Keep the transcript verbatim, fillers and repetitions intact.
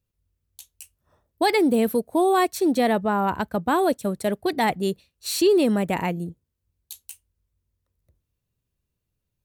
Waɗanda ya fi kowa cin jarabawa aka ba wa kyautar kuɗaɗe shi ne Mada Ali.